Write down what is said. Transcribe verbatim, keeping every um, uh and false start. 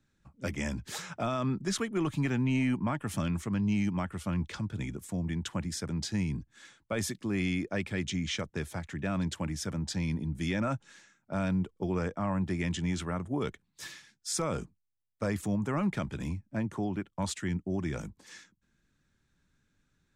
Again. Um, this week we're looking at a new microphone from a new microphone company that formed in twenty seventeen. Basically, A K G shut their factory down in twenty seventeen in Vienna, and all their R and D engineers were out of work. So they formed their own company and called it Austrian Audio.